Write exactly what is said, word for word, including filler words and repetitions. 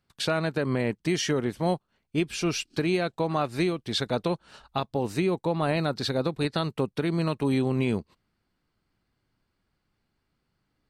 αυξάνεται με ετήσιο ρυθμό ύψους τρία κόμμα δύο τοις εκατό από δύο κόμμα ένα τοις εκατό που ήταν το τρίμηνο του Ιουνίου.